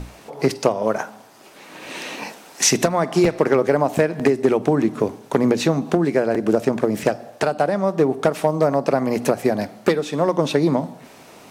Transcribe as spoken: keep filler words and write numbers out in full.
esto ahora. Si estamos aquí es porque lo queremos hacer desde lo público, con inversión pública de la Diputación Provincial. Trataremos de buscar fondos en otras administraciones, pero si no lo conseguimos,